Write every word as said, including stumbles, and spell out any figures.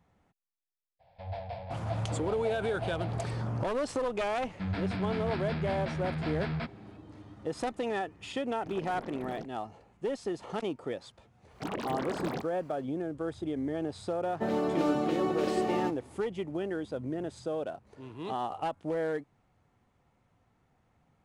So what do we have here, Kevin? Well, this little guy, this one little red guy that's left here, is something that should not be happening right now. This is Honeycrisp. Uh, this is bred by the University of Minnesota to be able to stand the frigid winters of Minnesota, mm-hmm. uh, up where